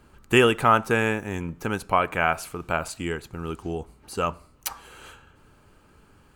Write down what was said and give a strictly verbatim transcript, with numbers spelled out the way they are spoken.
daily content and ten minutes podcast for the past year. It's been really cool. So